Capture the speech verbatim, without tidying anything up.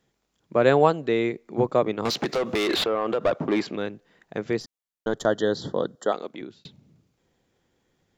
But then one day woke up in a hospital bed surrounded by policemen and facing criminal charges for drug abuse.